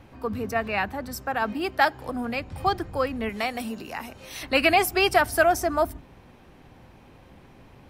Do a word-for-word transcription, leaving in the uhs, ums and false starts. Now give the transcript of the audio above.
को भेजा गया था, जिस पर अभी तक उन्होंने खुद कोई निर्णय नहीं लिया है। लेकिन इस बीच अफसरों से मुफ्त